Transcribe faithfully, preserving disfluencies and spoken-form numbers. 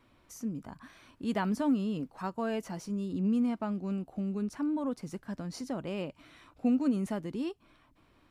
했습니다. 이 남성이 과거에 자신이 인민해방군 공군 참모로 재직하던 시절에 공군 인사들이